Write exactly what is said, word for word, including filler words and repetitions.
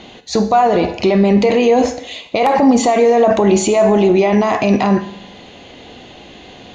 Su padre, Clemente Ríos, era comisario de la policía boliviana en Antofagasta.